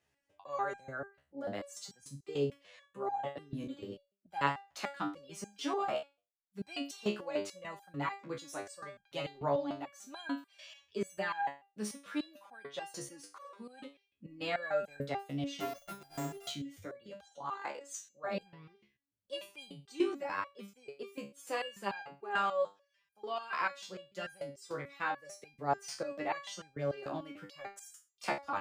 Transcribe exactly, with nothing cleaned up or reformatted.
Are there limits to this big, broad immunity that tech companies enjoy? The big takeaway to know from that, which is like sort of getting rolling next month, is that the Supreme Court justices could narrow their definition of when two thirty applies, right? Mm-hmm. If they do that, if it, if it says that, well, the law actually doesn't sort of have this big broad scope, it actually really only protects tech